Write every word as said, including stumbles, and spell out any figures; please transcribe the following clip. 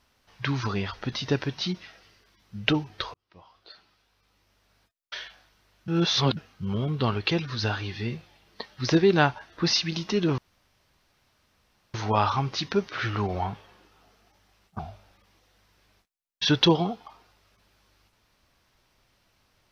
d'ouvrir petit à petit d'autres portes. Le monde dans lequel vous arrivez, vous avez la possibilité de voir un petit peu plus loin. Ce torrent